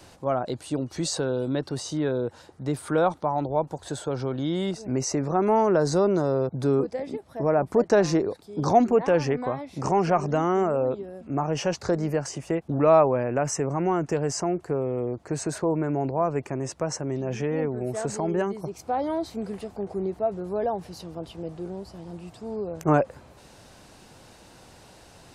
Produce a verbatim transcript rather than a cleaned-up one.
Voilà, et puis on puisse euh, mettre aussi euh, des fleurs par endroit pour que ce soit joli. Oui. Mais c'est vraiment la zone euh, de potager, voilà, potager, grand potager, quoi, grand jardin, euh, maraîchage très diversifié. Où là, ouais, là c'est vraiment intéressant que, que ce soit au même endroit avec un espace aménagé où on se sent des, bien. Des quoi. expériences, une culture qu'on connaît pas, ben voilà, on fait sur vingt-huit mètres de long, c'est rien du tout. Euh. Ouais.